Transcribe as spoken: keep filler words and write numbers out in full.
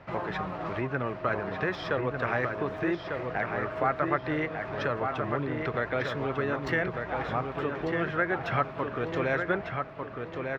Location reasonable প্রাইজের মধ্যে সর্বোচ্চ হাই এক্সক্লুসিভ একবারে ফাটাফাটি সর্বোচ্চ মনোমুগ্ধকর কালেকশনগুলো পেয়ে যাচ্ছেন মাত্র পনেরোশো টাকা। ঝটপট করে চলে আসবেন, ঝটপট করে চলে আসবেন।